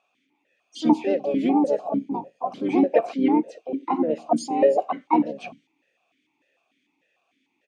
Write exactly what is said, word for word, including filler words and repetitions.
S'ensuivent de violents affrontements entre jeunes patriotes et armée française à Abidjan.